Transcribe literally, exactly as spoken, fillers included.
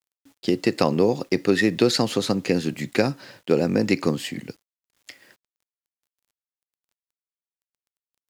qui était en or et pesait deux cent soixante-quinze ducats de la main des consuls.